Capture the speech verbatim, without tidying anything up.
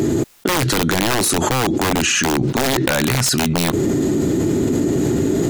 Ветер гонял сухую колющую пыль, а лес виднел.